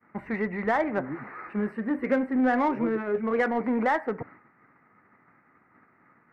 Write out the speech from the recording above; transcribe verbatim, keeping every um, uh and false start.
sujet du live, je me suis dit, c'est comme si maintenant je me, je me regarde dans une glace pour